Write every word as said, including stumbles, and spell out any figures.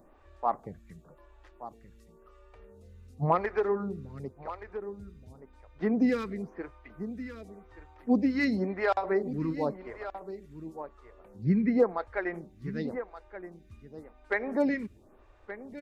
பார்க்க இருக்கின்றோம் பார்க்க இருக்கின்றோம் மனிதருள் மாணிக்கம் மனிதருள் மாணிக்கம் இந்தியாவின் சிற்பி இந்தியாவின் சிற்பி புதிய இந்தியாவை உருவாக்கிய இந்தியாவை உருவாக்கியவர் இந்திய மக்களின் இதயம் மக்களின் இதயம் பெண்களின் பெண்கள்